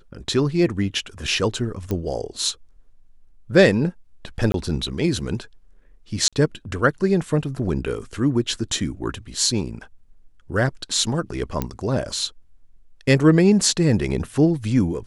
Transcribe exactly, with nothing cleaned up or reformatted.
until he had reached the shelter of the walls. Then, to Pendleton's amazement, he stepped directly in front of the window through which the two were to be seen, rapped smartly upon the glass, and remained standing in full view of